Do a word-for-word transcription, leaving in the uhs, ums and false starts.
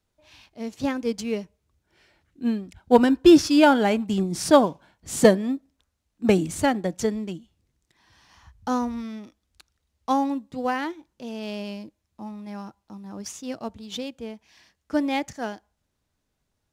呃，vient de Dieu。嗯，我们必须要来领受神美善的真理。Um, on doit et on est, on est aussi obligé de connaître